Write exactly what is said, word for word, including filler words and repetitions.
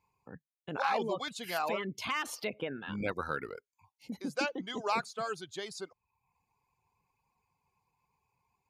And wow, I look the witching hour. Fantastic in them. Never heard of it. Is that new Rock Stars adjacent?